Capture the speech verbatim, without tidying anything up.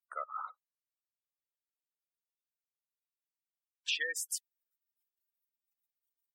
горах. Часть